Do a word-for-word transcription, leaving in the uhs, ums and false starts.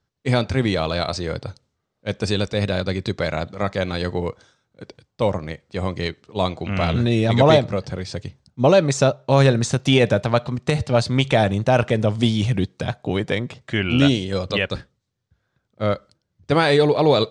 ihan triviaaleja asioita, että siellä tehdään jotakin typerää, rakenna joku torni johonkin lankun mm. päälle, niin, ja mole- Big Brotherissakin. Molemmissa ohjelmissa tietää, että vaikka tehtävä olisi mikään, niin tärkeintä on viihdyttää kuitenkin. Kyllä. Niin, joo, totta. Ö, tämä ei ollut alue,